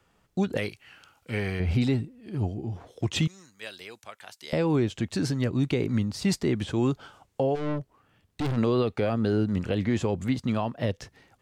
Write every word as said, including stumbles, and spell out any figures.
ud af øh, hele rutinen med at lave podcast. Det er jo et stykke tid siden, jeg udgav min sidste episode, og det har noget at gøre med min religiøse overbevisning om, at